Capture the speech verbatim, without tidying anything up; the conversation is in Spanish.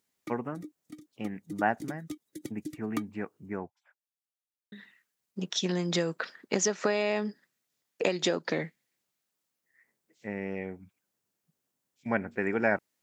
Gordon en Batman, The Killing Joke. The Killing Joke. Ese fue el Joker. Eh, bueno, te digo la